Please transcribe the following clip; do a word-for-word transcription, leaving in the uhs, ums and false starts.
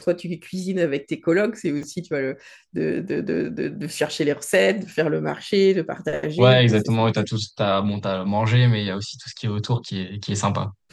toi, tu cuisines avec tes colocs, c'est aussi, tu vois, le, de, de, de, de, de chercher les recettes, de faire le marché, de partager. Ouais, Donc, ça, c'est exactement. Et t'as tout, t'as, bon, t'as mangé, mais il y a aussi tout ce qui est autour qui est, qui est sympa.